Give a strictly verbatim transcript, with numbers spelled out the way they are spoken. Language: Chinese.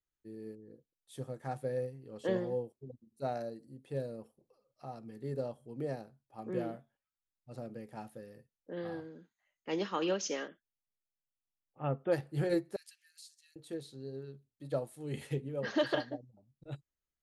去喝咖啡，有时嗯候会在一片湖啊美丽的湖面旁边嗯儿喝上一杯咖啡啊。嗯，感觉好悠闲啊。啊，对，因为在这边时间确实比较富裕，因为我不上班嘛。